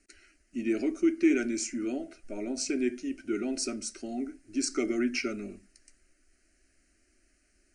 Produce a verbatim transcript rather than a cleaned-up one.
Il est recruté l'année suivante par l'ancienne équipe de Lance Armstrong, Discovery Channel.